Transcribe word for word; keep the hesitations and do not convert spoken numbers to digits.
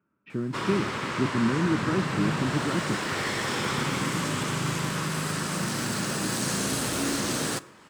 Insurance too, with the no-new price point from Progressive.